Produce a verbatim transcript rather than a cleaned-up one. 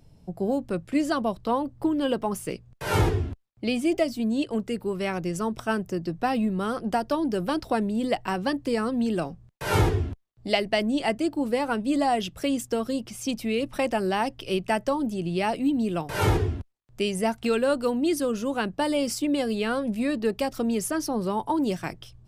un groupe plus important qu'on ne le pensait. Les États-Unis ont découvert des empreintes de pas humains datant de vingt-trois mille à vingt et un mille ans. L'Albanie a découvert un village préhistorique situé près d'un lac et datant d'il y a huit mille ans. Des archéologues ont mis au jour un palais sumérien vieux de quatre mille cinq cents ans en Irak.